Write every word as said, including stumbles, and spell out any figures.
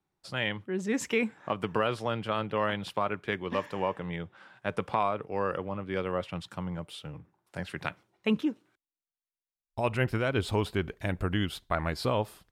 name. Brzezinski. Of the Breslin John Dorian Spotted Pig would love to welcome you at the Pod or at one of the other restaurants coming up soon. Thanks for your time. Thank you. I'll Drink to That is hosted and produced by myself,